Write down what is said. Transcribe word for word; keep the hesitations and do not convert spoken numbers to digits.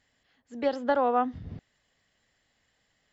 сбер здорово